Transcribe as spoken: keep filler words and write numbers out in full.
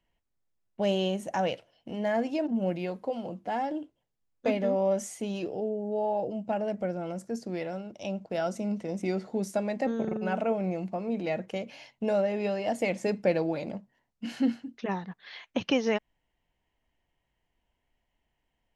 Pues, a ver, nadie murió como tal, Ujú. pero sí hubo un par de personas que estuvieron en cuidados intensivos justamente por una Mm, reunión familiar que no debió de hacerse, pero bueno. claro. Es que